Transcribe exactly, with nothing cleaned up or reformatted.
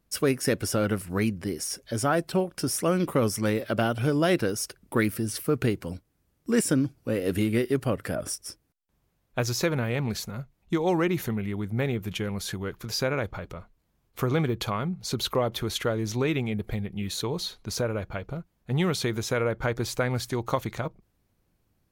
This week's episode of Read This, as I talk to Sloane Crosley about her latest, Grief is for People. Listen wherever you get your podcasts. As a seven a m listener, you're already familiar with many of the journalists who work for the Saturday paper. For a limited time, subscribe to Australia's leading independent news source, the Saturday paper, and you'll receive the Saturday paper's stainless steel coffee cup